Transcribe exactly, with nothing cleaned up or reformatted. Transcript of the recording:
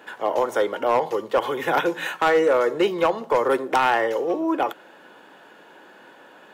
ôn dày mà đón hồn trôi hay ni nhóm có rình đài ôi đặc